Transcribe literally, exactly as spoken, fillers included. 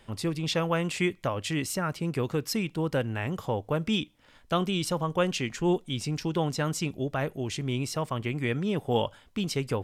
旧金山湾区导致夏天游客最多的南口关闭。当地消防官指出，已经出动将近五百五十名消防人员灭火，并且有